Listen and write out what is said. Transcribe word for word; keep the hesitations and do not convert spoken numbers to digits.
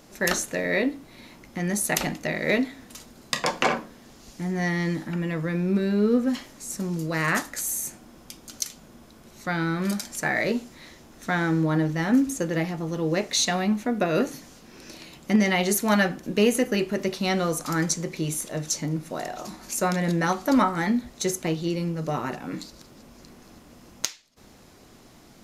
first third and the second third. And then I'm gonna remove some wax from, sorry, from one of them so that I have a little wick showing for both. And then I just wanna basically put the candles onto the piece of tin foil. So I'm gonna melt them on just by heating the bottom.